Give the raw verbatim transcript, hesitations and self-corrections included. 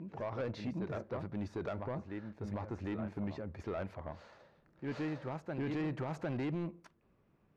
Sprache entschieden. Das, dafür bin ich sehr dankbar. Das, Leben das macht das Leben für mich ein bisschen einfacher. Lieber Jenny, du hast dein Leben, du hast dein Leben